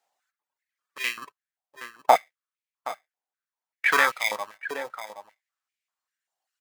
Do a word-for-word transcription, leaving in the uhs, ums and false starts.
Türev kavramı, türev kavramı.